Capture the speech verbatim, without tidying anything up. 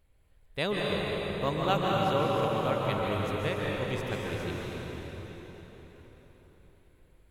তেওঁলোকে কংলাক নিজৰ ক্ষমতাৰ কেন্দ্ৰ হিচাপে প্ৰতিষ্ঠা কৰিছিল।